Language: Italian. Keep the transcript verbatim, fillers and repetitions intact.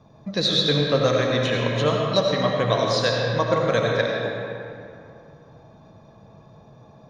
Fu sostenuta dal re di Georgia, la prima prevalse, ma per breve tempo.